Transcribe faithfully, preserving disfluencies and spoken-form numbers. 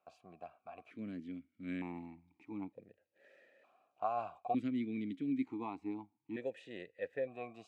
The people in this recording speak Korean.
맞습니다. 많이 피곤하죠. 네, 피곤할 겁니다. 아, 공삼이공님이 쫑디 그거 아세요? 일곱 시 에프엠 댕진